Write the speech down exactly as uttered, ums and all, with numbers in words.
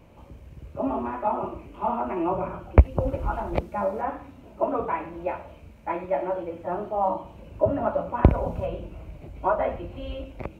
Cũng mà con họ nằm ngồi vào cũng được họ nằm bị câu đó cũng đâu tại vì tại vì nó thì được sớm po cũng là họ tập phát ok họ tại vì